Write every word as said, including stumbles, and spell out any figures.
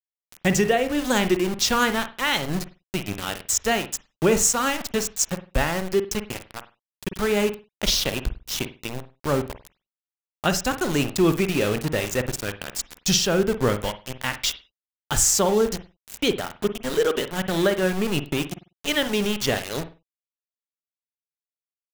And today we've landed in China and the United States, where scientists have banded together to create a shape-shifting robot. I've stuck a link to a video in today's episode notes to show the robot in action. A solid figure looking a little bit like a Lego minifig in a mini jail